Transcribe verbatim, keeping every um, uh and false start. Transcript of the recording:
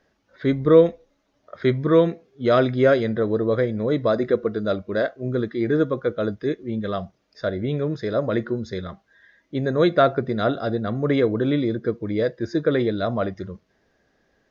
ஃபிப்ரோம் ஃபிப்ரோமியால்கியா என்ற ஒரு வகை நோய் பாதிக்கப்பட்டிருந்தால் கூட உங்களுக்கு இடது பக்க கழுத்து வீங்கலாம் சாரி வீங்கவும் செய்யலாம், வலிக்கவும் செய்யலாம். இந்த நோய் தாக்கத்தினால் அது நம்முடைய உடலில் இருக்கக்கூடிய திசுக்களை எல்லாம் அழித்திடும்.